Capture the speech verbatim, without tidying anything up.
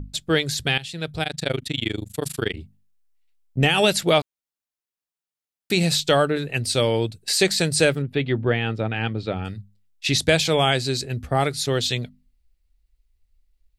brings Smashing the Plateau to you for free. Now let's welcome. Sophie has started and sold six and seven figure brands on Amazon. She specializes in product sourcing